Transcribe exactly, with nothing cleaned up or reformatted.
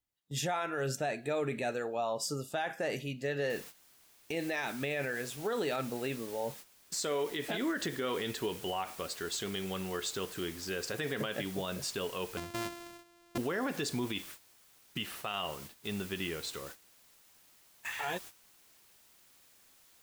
genres that go together well. So the fact that he did it in that manner is really unbelievable. So if you were to go into a Blockbuster, assuming one were still to exist, I think there might be one still open. Where would this movie be found in the video store? I,